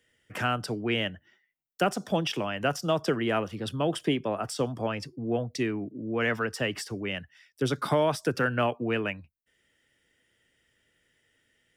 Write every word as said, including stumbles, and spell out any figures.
can to win. That's a punchline. That's not the reality, because most people at some point won't do whatever it takes to win. There's a cost that they're not willing